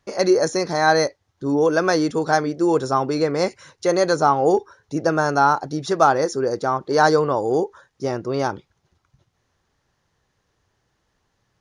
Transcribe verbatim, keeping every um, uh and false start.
Eddie a sink hayare, do Lama Yito Kami do the sound big me, Janet the sound, did the man a deep shibare, so the John, the Ayono, Jan Tuyami.